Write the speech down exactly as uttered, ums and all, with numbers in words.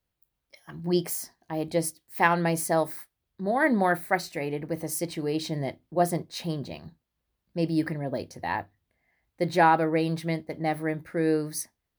weeks, I had just found myself more and more frustrated with a situation that wasn't changing. Maybe you can relate to that. The job arrangement that never improves,